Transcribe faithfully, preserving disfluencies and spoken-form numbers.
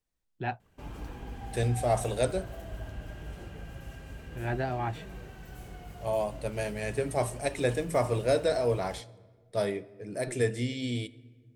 لا. تنفع في الغداء؟ غدا او عشاء. اه تمام، يعني تنفع في أكلة، تنفع في الغداء أو العشاء. طيب الأكلة دي